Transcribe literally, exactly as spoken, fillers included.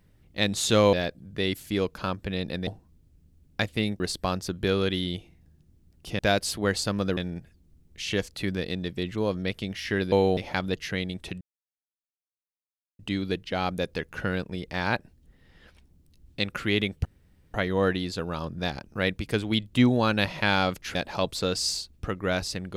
And so that they feel competent, and they, I think responsibility can, that's where some of the can shift to the individual of making sure that they have the training to do the job that they're currently at and creating priorities around that, right? Because we do want to have that helps us progress and go